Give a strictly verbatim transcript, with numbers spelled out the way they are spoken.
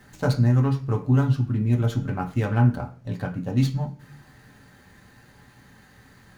Los negros procuran suprimir la supremacía blanca, el capitalismo